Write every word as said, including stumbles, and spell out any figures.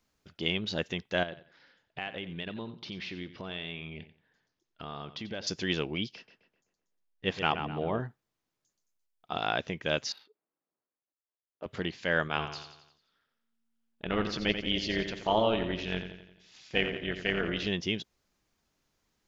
games. I think that at a minimum, teams should be playing uh, two best of threes a week, if, if not, not more. more. Uh, I think that's a pretty fair amount. In order to make it easier to follow your region, favorite your favorite region and teams.